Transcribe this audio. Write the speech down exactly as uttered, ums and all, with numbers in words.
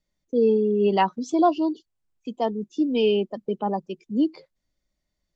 C'est la rue, c'est la jungle. Si t'as l'outil, mais t'as t'as pas la technique,